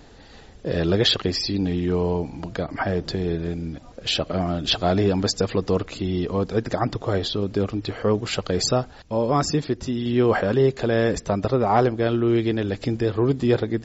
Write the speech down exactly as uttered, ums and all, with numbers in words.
laga shaqaysiinayo maxay tahay shaqaalihii amba staff la doorkii oo cid gacanta ku hayso dee runtii xoog u shaqaysa oo aan safety iyo waxyaalihii kale standardada caalamka aan loo eegin laakiin dee ruridii ragid